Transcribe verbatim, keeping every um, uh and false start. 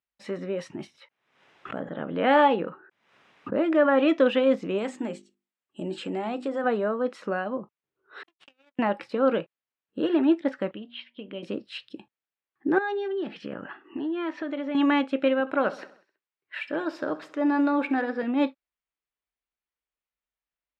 известность. Поздравляю! Вы, говорит, уже известность и начинаете завоевывать славу. Очевидно, актеры или микроскопические газетчики. Но не в них дело. Меня, сударь, занимает теперь вопрос, что, собственно, нужно разуметь